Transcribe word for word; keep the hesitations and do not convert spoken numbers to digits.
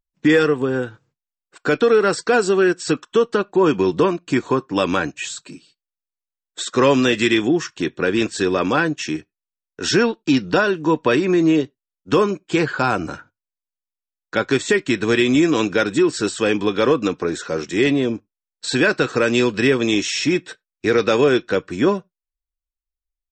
Первое, в которой рассказывается, кто такой был Дон Кихот Ла-Манческий. В скромной деревушке провинции Ла-Манчи жил идальго по имени Дон Кехана. Как и всякий дворянин, он гордился своим благородным происхождением, свято хранил древний щит и родовое копье